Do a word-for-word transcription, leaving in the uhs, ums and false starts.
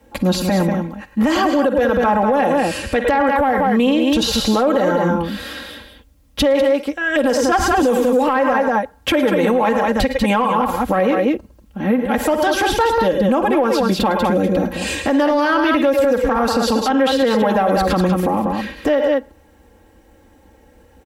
this family. That would have been a better way. But that required me to slow down, take an assessment of why that triggered me, why that ticked me off, right? I, I felt disrespected. Nobody wants to be talked to like that. And then allow me to go through the process and understand where that was coming from. That